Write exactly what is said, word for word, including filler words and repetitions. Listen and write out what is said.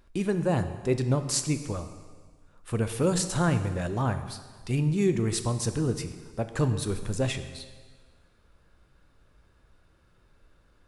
Even then, they did not sleep well. For the first time in their lives, they knew the responsibility that comes with possessions.